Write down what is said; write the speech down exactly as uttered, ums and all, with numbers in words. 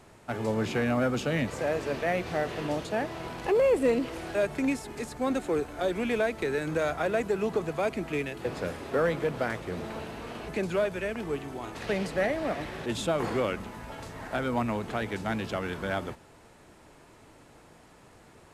I can show you I've ever seen. So it's a very powerful motor. Amazing. I think it's, it's wonderful. I really like it, and uh, I like the look of the vacuum cleaner. It's a very good vacuum. You can drive it everywhere you want. Cleans very well. It's so good. Everyone will take advantage of it if they have the